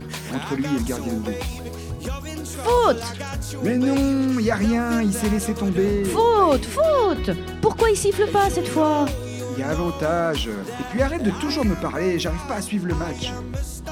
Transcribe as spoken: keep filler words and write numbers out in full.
entre lui et le gardien de but. Faute! Mais non, y a rien, il s'est laissé tomber. Faute, faute! Pourquoi il siffle pas cette fois? Il y a avantage. Et puis arrête de toujours me parler, j'arrive pas à suivre le match.